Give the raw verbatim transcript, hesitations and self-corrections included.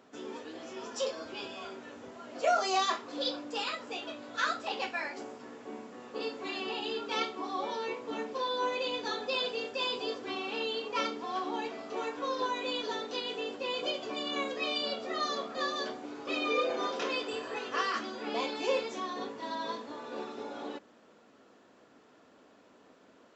Julia! Keep dancing. I'll take it first. It rained and poured for forty long daisies, daisies. Rained and poured for forty long daisies, daisies. Nearly drove the animals crazy. Ah, that's it.